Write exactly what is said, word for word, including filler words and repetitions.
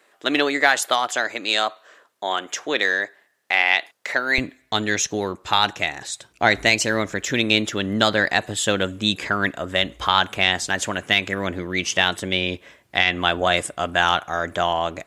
Let me know what your guys' thoughts are. Hit me up on Twitter at current underscore podcast. All right, thanks everyone for tuning in to another episode of the Current Event Podcast. And I just want to thank everyone who reached out to me and my wife about our dog